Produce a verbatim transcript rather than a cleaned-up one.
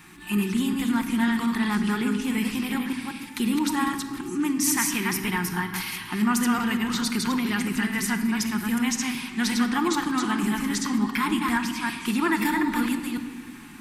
En el Día Internacional contra la Violencia de Género queremos dar un mensaje de esperanza. Además de los recursos que ponen las diferentes administraciones, nos encontramos con organizaciones como Cáritas que llevan a cabo un proyecto